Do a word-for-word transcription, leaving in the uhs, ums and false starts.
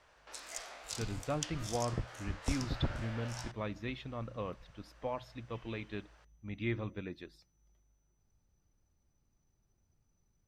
The resulting war reduced human civilization on Earth to sparsely populated medieval villages.